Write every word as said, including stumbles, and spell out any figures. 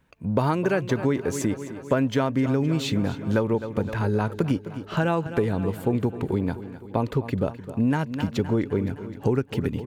ꯚꯥꯡꯒ꯭ꯔꯥ ꯖꯒꯣꯏ ꯑꯁꯤ ꯄꯟꯖꯥꯕꯤ ꯂꯧꯃꯤꯁꯤꯡꯅ ꯂꯧꯔꯣꯛ ꯄꯟꯊꯥ ꯂꯥꯛꯄꯒꯤ ꯍꯔꯥꯎ ꯇꯌꯥꯝꯕ ꯐꯣꯡꯗꯣꯛꯄ ꯑꯣꯏꯅ ꯄꯥꯡꯊꯣꯛꯈꯤꯕ ꯅꯥꯠꯀꯤ ꯖꯒꯣꯏ ꯑꯣꯏꯅ ꯍꯧꯔꯛꯈꯤꯕꯅꯤ꯫